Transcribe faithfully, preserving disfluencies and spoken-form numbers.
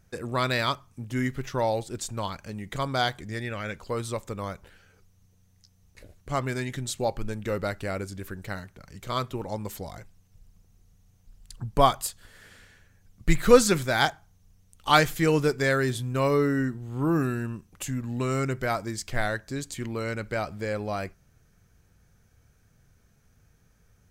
run out, do your patrols, it's night, and you come back at the end of your night and it closes off the night. Pardon me, and then you can swap and then go back out as a different character. You can't do it on the fly. But because of that, I feel that there is no room to learn about these characters, to learn about their, like,